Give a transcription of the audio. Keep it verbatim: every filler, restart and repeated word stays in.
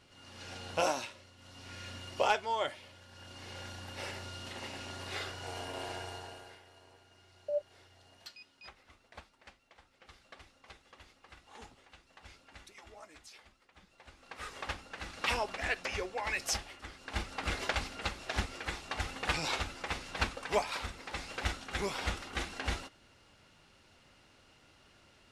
Ah, five more. Do you want it? How bad do you want it?